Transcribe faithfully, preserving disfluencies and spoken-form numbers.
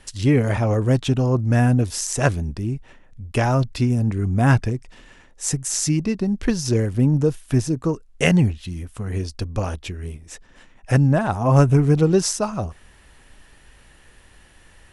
year how a wretched old man of seventy, gouty and rheumatic, succeeded in preserving the physical energy for his debaucheries. And now the riddle is solved.